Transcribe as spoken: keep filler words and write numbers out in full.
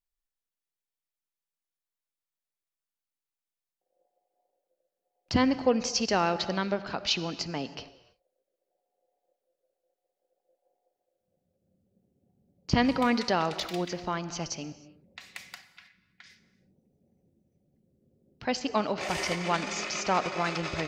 Turn the quantity dial to the number of cups you want to make. Turn the grinder dial towards a fine setting. Press the on-off button once to start the grinding process.